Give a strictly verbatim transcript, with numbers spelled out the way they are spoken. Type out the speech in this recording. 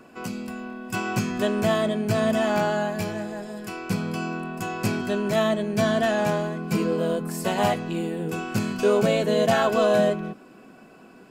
Na na na na na, na na na na na. He looks at you the way that I would.